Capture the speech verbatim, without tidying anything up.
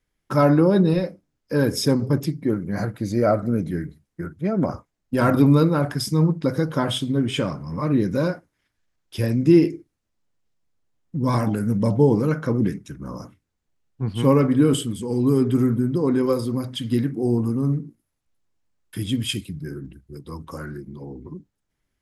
Carleone evet sempatik görünüyor. Herkese yardım ediyor gibi görünüyor ama yardımların arkasında mutlaka karşılığında bir şey alma var ya da kendi varlığını baba olarak kabul ettirme var. Hı hı. Sonra biliyorsunuz oğlu öldürüldüğünde o levazımatçı gelip oğlunun feci bir şekilde öldürüyor. Don Carlo'nun oğlu.